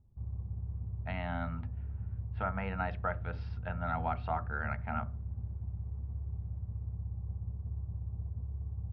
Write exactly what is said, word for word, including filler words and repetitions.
And so I made a nice breakfast, and then I watched soccer, and I kind of